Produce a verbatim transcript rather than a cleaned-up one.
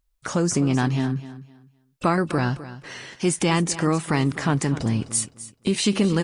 closing in on him. Barbara, his dad's girlfriend, contemplates if she can live